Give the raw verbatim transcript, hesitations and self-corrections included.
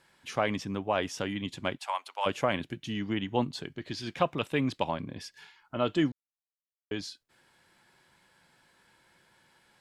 trainers in the way, so you need to make time to buy trainers. But do you really want to? Because there's a couple of things behind this. And I do is